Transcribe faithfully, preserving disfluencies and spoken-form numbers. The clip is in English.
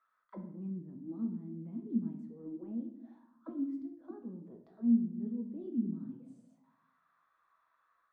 When the mama and daddy mice were away, I used to cuddle the tiny little baby mice.